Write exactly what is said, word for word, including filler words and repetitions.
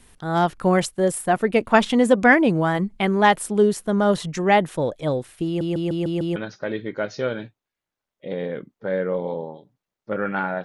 Of course, the suffragette question is a burning one, and lets loose the most dreadful ill feeling. Unas calificaciones, eh, pero, pero nada.